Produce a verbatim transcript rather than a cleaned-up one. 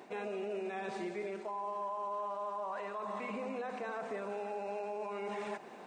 الناس بلقاء ربهم لكافرون